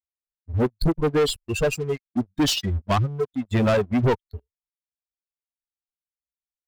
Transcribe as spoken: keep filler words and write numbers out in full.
মধ্যপ্রদেশ প্রশাসনিক উদ্দেশ্যে বাহান্নটি জেলায় বিভক্ত।